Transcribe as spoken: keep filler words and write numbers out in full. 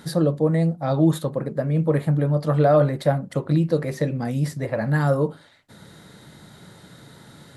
Eso lo ponen a gusto, porque también, por ejemplo, en otros lados le echan choclito, que es el maíz desgranado,